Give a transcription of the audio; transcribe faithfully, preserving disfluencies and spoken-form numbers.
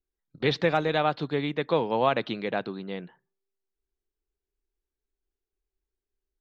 Beste galdera batzuk egiteko gogoarekin geratu ginen.